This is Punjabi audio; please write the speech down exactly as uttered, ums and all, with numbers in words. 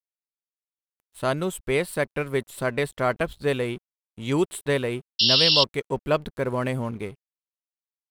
ਸਾਨੂੰ ਸਪੇਸ ਸੈਕਟਰ ਵਿੱਚ ਸਾਡੇ ਸਟਾਰਟਅੱਪਸ ਦੇ ਲਈ, ਯੂਥਸ ਦੇ ਲਈ ਨਵੇਂ ਮੌਕੇ ਉਪਲਬਧ ਕਰਵਾਉਣੇ ਹੋਣਗੇ।